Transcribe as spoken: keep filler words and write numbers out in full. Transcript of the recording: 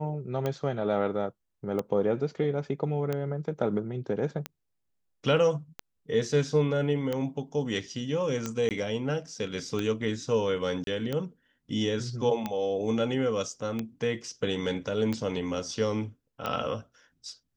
no me suena, la verdad. ¿Me lo podrías describir así como brevemente? Tal vez me interese. Claro, ese es un anime un poco viejillo, es de Gainax, el estudio que hizo Evangelion, y es Ujú. como un anime bastante experimental en su animación. Ah,